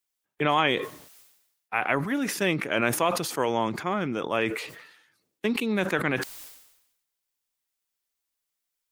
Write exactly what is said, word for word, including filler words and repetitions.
you know, I I really think, and I thought this for a long time, that like thinking that they're going to